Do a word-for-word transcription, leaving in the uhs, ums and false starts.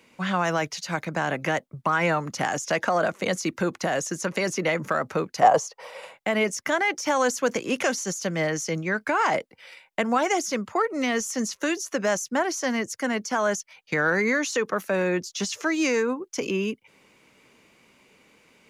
Wow, I like to talk about a gut biome test. I call it a fancy poop test. It's a fancy name for a poop test. And it's going to tell us what the ecosystem is in your gut. And why that's important is since food's the best medicine, it's going to tell us, here are your superfoods just for you to eat.